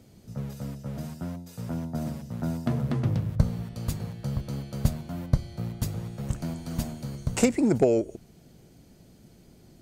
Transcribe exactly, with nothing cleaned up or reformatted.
Keeping the ball